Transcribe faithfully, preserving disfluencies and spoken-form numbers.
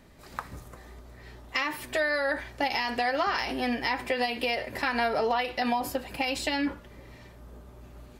after they add their lye and after they get kind of a light emulsification.